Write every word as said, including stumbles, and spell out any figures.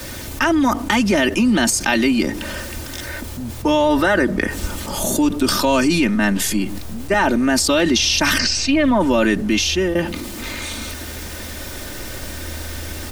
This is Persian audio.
اما اگر این مسئله باور به خودخواهی منفی در مسائل شخصی ما وارد بشه،